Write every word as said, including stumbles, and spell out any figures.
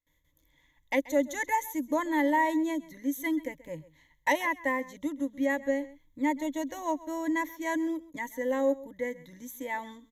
Etsɔdzɔɖa si gbɔna lae nye dulisẽŋkeke, eya ta dziɖuɖu bia be nyadzɔdzɔdɔwɔƒewo nafia nu nyaselawo ku ɖe duli sia ŋu.